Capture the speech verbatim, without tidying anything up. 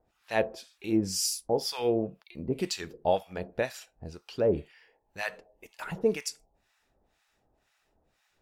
that is also indicative of Macbeth as a play. That it, I think it's